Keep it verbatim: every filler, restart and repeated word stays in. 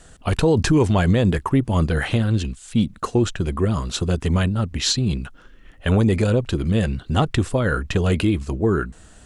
I told two of my men to creep on their hands and feet close to the ground so that they might not be seen, and when they got up to the men, not to fire till I gave the word.